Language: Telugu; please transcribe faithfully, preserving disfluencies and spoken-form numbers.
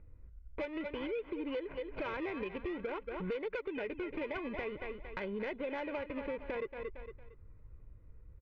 కొన్ని టీవీ సీరియల్స్ చాలా నెగటివ్ గా వెనుకకు నడిపించేలా ఉంటాయి. అయినా జనాలు వాటిని చూస్తారు.